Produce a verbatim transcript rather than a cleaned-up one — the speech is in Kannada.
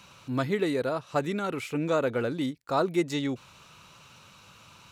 ಮಹಿಳೆಯರ ಹದಿನಾರು ಶೃಂಗಾರಗಳಲ್ಲಿ ಕಾಲ್ಗೆಜ್ಜೆಯೂ